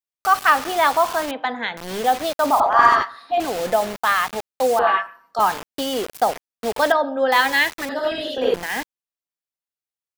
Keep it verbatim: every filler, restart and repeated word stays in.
ก็คราวที่แล้วก็เคยมีปัญหานี้แล้วพี่ก็บอกว่าให้หนูดมปลาทุกตัวก่อนที่ตกหนูก็ดมดูแล้วนะมันก็ไม่มีกลิ่นนะ